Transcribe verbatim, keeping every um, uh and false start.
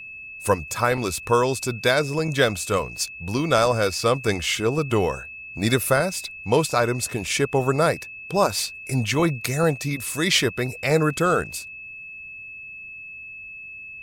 From timeless pearls to dazzling gemstones, Blue Nile has something she'll adore. Need it fast? Most items can ship overnight. Plus, enjoy guaranteed free shipping and returns.